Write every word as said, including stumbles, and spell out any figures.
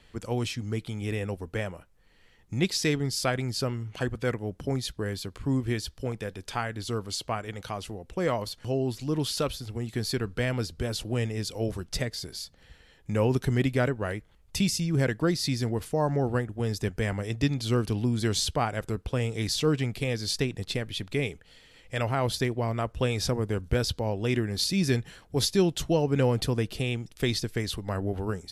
with O S U making it in over Bama. Nick Saban citing some hypothetical point spreads to prove his point that the Tide deserve a spot in the college football playoffs holds little substance when you consider Bama's best win is over Texas. No, the committee got it right. T C U had a great season with far more ranked wins than Bama and didn't deserve to lose their spot after playing a surging Kansas State in the championship game. And Ohio State, while not playing some of their best ball later in the season, was still twelve and oh until they came face-to-face with my Wolverines.